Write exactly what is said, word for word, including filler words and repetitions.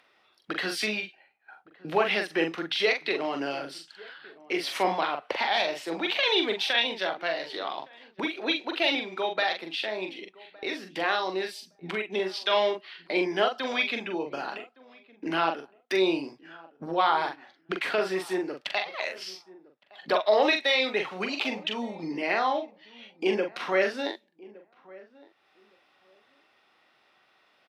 Because, see, what has been projected on us is from our past, and we can't even change our past, y'all. We, we we can't even go back and change it. It's down, it's written in stone. Ain't nothing we can do about it. Not a thing. Why? Because it's in the past. The only thing that we can do now, in the present,